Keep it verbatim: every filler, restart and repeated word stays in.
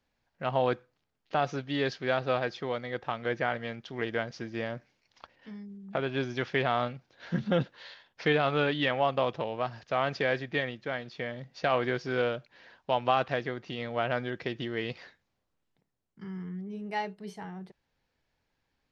然后我大四毕业暑假的时候还去我那个堂哥家里面住了一段时间，他嗯，的日子就非常非常的一眼望到头吧。早上起来去店里转一圈，下午就是网吧、台球厅，晚上就是 K T V。嗯，你应该不想要这